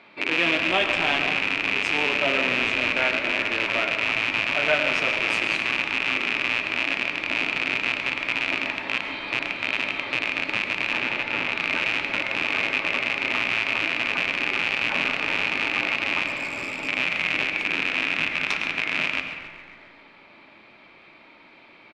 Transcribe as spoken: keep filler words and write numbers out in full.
Again, at nighttime, it's a little better when there's no background here, but I got myself this is